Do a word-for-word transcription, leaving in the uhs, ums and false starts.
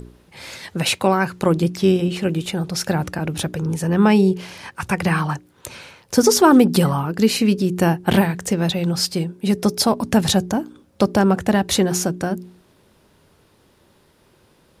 Ve školách pro děti, jejich rodiče na to zkrátka dobře peníze nemají a tak dále. Co to s vámi dělá, když vidíte reakci veřejnosti, že to, co otevřete, to téma, které přinesete,